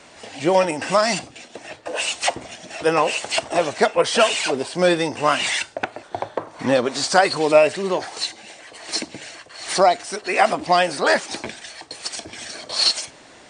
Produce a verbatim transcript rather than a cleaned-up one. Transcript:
joining plane. Then I'll have a couple of shots with a smoothing plane. Now we just take all those little fracks that the other plane's left